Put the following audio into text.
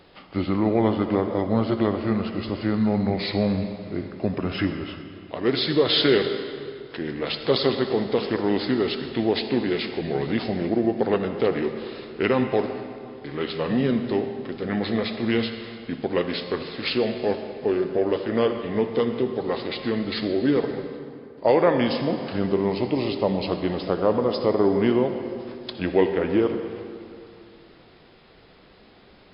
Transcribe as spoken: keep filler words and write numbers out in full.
Desde luego, las declar algunas declaraciones que está haciendo no son eh, comprensibles. A ver si va a ser que las tasas de contagio reducidas que tuvo Asturias, como lo dijo mi grupo parlamentario, eran por el aislamiento que tenemos en Asturias y por la dispersión poblacional y no tanto por la gestión de su gobierno. Ahora mismo, mientras nosotros estamos aquí en esta Cámara, está reunido, igual que ayer,